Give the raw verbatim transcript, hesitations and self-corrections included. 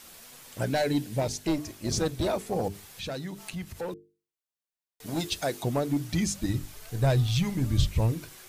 And I read verse eight. He said, therefore shall you keep all which I command you this day, that you may be strong